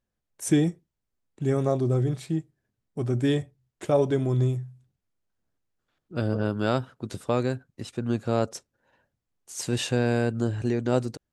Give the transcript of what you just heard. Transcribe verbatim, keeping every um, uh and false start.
C. Leonardo da Vinci oder D. Claude Monet? Ähm, ja, gute Frage. Ich bin mir gerade zwischen Leonardo